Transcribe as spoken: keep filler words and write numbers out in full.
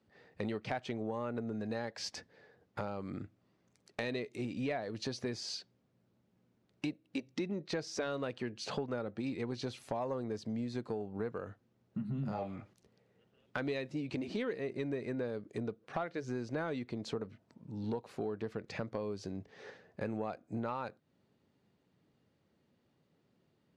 and you were catching one and then the next. Um, and it, it, yeah, it was just this, it, it didn't just sound like you're just holding out a beat. It was just following this musical river. Mm-hmm. Um, I mean, I think you can hear it in the, in the, in the product as it is now. You can sort of look for different tempos and, and what not.